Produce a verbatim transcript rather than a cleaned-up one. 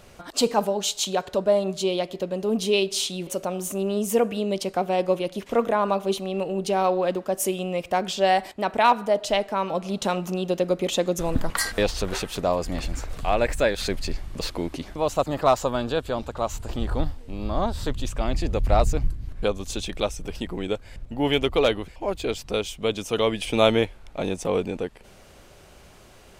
ciekawości, jak to będzie, jakie to będą dzieci, co tam z nimi zrobimy ciekawego, w jakich programach weźmiemy udział edukacyjnych, także naprawdę czekam, odliczam dni do tego pierwszego dzwonka. Jeszcze by się przydało z miesiąc, ale chcę już szybciej do szkółki. Bo ostatnia klasa będzie, piąta klasa technikum, no szybciej skończyć, do pracy. Ja do trzeciej klasy technikum idę, głównie do kolegów, chociaż też będzie co robić przynajmniej, a nie całe dnie tak.